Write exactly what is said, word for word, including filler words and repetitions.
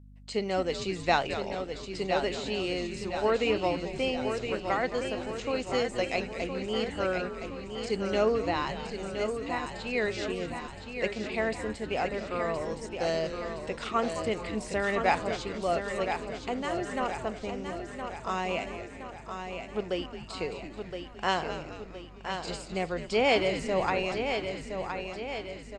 to know that she's valuable, to know that, she's to know that she is worthy of all the things, regardless of her choices. Like, I, I need her to know that. This past year, she is the comparison to the other girls, the the constant concern about how she looks, like, and that was not something I I relate to. Um, I just never did, and so I did, and so I did, and so.